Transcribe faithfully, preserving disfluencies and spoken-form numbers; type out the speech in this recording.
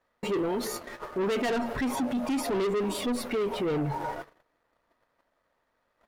violence aurait alors précipité son évolution spirituelle.